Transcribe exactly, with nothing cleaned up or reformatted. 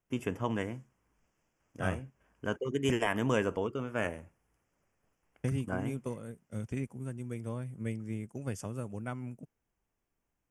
Tin truyền thông đấy. Ờ, Đấy, là tôi cứ đi làm đến mười giờ tối tôi mới về. thế thì cũng Đấy. như tôi, ờ, thế thì cũng gần như mình thôi. Mình thì cũng phải sáu giờ bốn năm